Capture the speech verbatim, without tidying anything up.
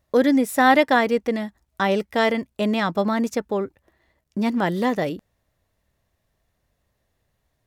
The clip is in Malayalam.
ഒരു നിസ്സാരകാര്യത്തിന് അയൽക്കാരൻ എന്നെ അപമാനിച്ചപ്പോൾ ഞാൻ വല്ലാതായി.